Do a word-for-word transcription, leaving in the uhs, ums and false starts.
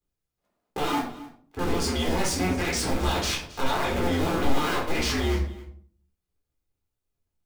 Wow, for listening and listening, thanks so much. Uh, I know you learned a lot. Make sure you